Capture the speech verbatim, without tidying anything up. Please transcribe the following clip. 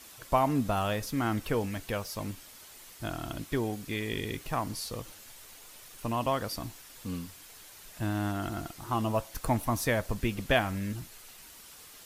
Bamberg som är en komiker som eh, dog i cancer för några dagar sedan. Mm. Eh, han har varit konferenserad på Big Ben